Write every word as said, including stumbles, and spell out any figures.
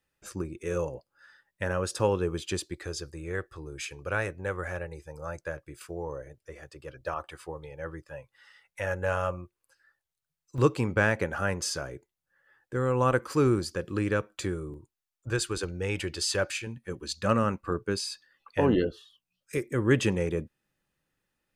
ill. And I was told it was just because of the air pollution, but I had never had anything like that before. They had to get a doctor for me and everything. And um, looking back in hindsight, there are a lot of clues that lead up to this was a major deception. It was done on purpose. And oh, yes. It originated